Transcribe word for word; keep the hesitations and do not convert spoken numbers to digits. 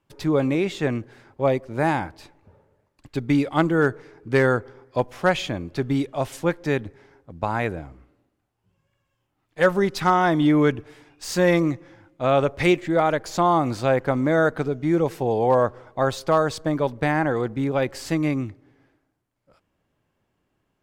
to a nation like that, to be under their oppression, to be afflicted by them. Every time you would sing uh, the patriotic songs like America the Beautiful or Our Star-Spangled Banner, it would be like singing